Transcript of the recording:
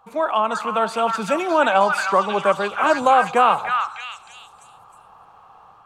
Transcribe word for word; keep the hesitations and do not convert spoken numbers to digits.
If we're honest with ourselves, does anyone else struggle with that phrase? I love God.